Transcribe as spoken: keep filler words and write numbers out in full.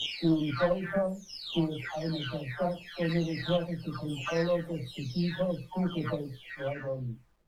Die Völker, die es eine verstärkte militärische Kontrolle des Gebietes zugesetzt werden.